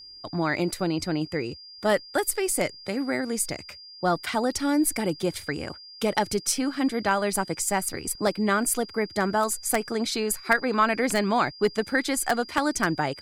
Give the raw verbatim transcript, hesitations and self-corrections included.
more in twenty twenty-three. But let's face it, they rarely stick. Well, Peloton's got a gift for you. Get up to two hundred dollars off accessories like non-slip grip dumbbells, cycling shoes, heart rate monitors, and more with the purchase of a Peloton bike